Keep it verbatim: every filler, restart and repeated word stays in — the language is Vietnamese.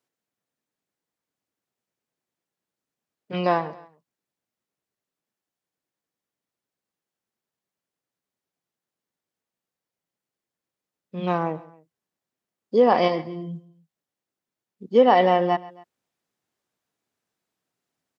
네. Rồi. Với lại, à, ừm với lại là là